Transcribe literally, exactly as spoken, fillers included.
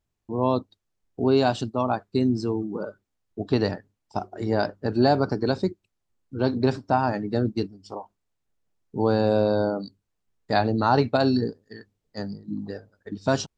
مراد، وعشان تدور على الكنز و... وكده يعني. فهي اللعبه كجرافيك، الجرافيك بتاعها يعني جامد جدا بصراحه. و يعني المعارك بقى اللي يعني اللي فيها